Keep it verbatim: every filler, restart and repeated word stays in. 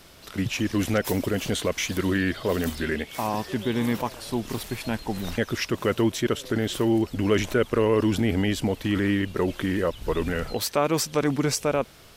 Klíčí různé konkurenčně slabší druhy, hlavně byliny. A ty byliny pak jsou prospěšné komu? Jakožto kvetoucí rostliny jsou důležité pro různý hmyz, motýly, brouky a podobně. O stádo se tady bude starat